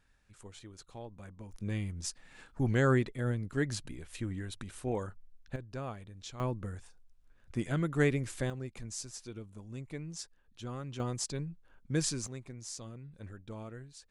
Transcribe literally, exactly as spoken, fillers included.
before she was called by both names, who married Aaron Grigsby a few years before, had died in childbirth. The emigrating family consisted of the Lincolns, John Johnston, Missus Lincoln's son and her daughters,